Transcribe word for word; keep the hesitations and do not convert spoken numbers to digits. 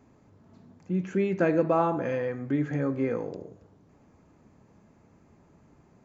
T Three Tigerbalm and Blephagel